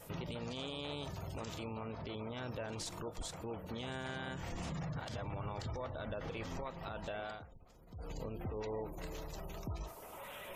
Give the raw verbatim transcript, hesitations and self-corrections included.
Mungkin ini mounting-mountingnya dan skrup-skrupnya, ada monopod, ada tripod, ada untuk